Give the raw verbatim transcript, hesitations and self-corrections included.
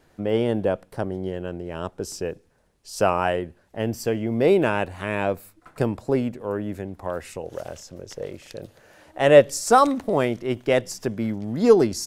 may end up coming in on the opposite side, and so you may not have complete or even partial racemization. And at some point, it gets to be really